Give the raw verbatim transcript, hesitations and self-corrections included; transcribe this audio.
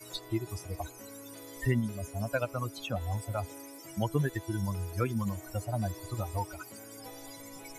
知っているとすれば、天にいますあなた方の父はなおさら、求めてくる者に良いものをくださらないことがあろうか。